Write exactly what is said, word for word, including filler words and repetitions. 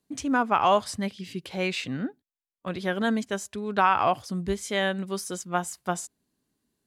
Ein Thema war auch Snackification. Und ich erinnere mich, dass du da auch so ein bisschen wusstest, was, was